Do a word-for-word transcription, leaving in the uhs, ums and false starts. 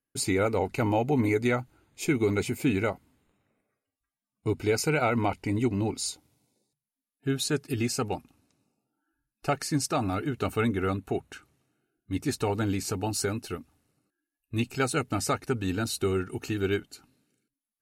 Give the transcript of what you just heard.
producerad av Kamabo Media tjugohundratjugofyra. Uppläsare är Martin Jonols. Huset i Lissabon. Taxin stannar utanför en grön port, mitt i staden Lissabons centrum. Niklas öppnar sakta bilens dörr och kliver ut.